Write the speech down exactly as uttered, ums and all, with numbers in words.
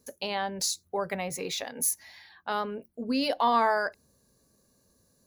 and organizations. Um, we are